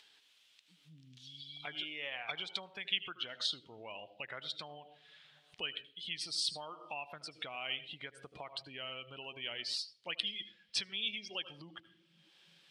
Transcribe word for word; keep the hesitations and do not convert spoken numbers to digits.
I just, yeah. I just don't think he projects super well. Like, I just don't... Like, he's a smart offensive guy. He gets the puck to the uh, middle of the ice. Like, he... To me, he's like Luke...